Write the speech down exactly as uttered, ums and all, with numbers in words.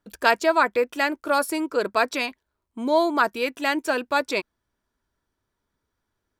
उदकाचे वाटेंतल्यान क्रॉसींग करपाचें, मोव मातयेंतल्यान चलपाचें.